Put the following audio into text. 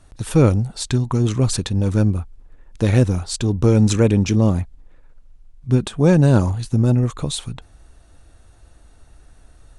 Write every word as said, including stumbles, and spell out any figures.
The fern still grows russet in November, the heather still burns red in July. But where now is the manor of Cosford?